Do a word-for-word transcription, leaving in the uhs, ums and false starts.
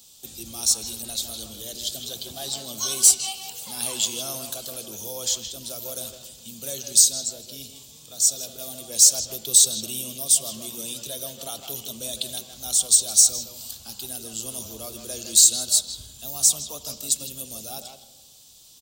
De Massa de Internacional das Mulheres, estamos aqui mais uma vez na região, em Catolé do Rocha. Estamos agora em Brejo dos Santos aqui para celebrar o aniversário do doutor Sandrinho, nosso amigo aí, entregar um trator também aqui na, na associação, aqui na zona rural de Brejo dos Santos. É uma ação importantíssima de meu mandato.